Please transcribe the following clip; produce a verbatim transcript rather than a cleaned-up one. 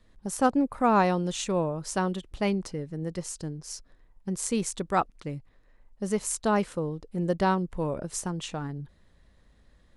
A sudden cry on the shore sounded plaintive in the distance, and ceased abruptly, as if stifled in the downpour of sunshine.